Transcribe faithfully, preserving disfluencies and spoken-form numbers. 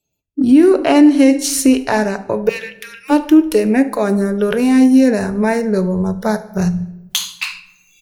U N H C R obedo dul matute me konyo luring ayela ma i lobo mapatpat.